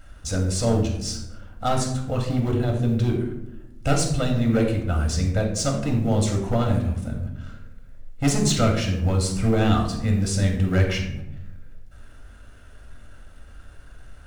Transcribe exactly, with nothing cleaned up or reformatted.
and the soldiers, asked what he would have them do, thus plainly recognizing that something was required of them. His instruction was throughout in the same direction.